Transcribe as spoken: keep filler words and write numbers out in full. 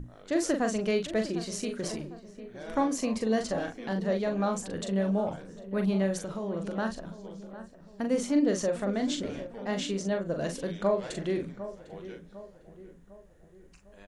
Joseph has engaged Betty to secrecy, promising to let her and her young master to know more when he knows the whole of the matter. And this hinders her from mentioning it, as she is nevertheless agog to do.